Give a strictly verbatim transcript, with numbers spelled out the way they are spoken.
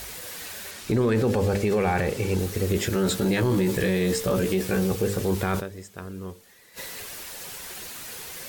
In un momento un po' particolare, è inutile che ce lo nascondiamo, mentre sto registrando questa puntata si stanno